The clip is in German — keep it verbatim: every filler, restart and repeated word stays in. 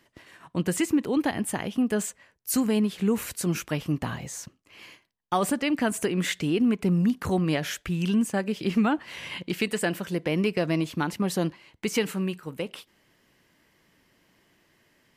Und das ist mitunter ein Zeichen, dass zu wenig Luft zum Sprechen da ist. Außerdem kannst du im Stehen mit dem Mikro mehr spielen, sage ich immer. Ich finde es einfach lebendiger, wenn ich manchmal so ein bisschen vom Mikro weg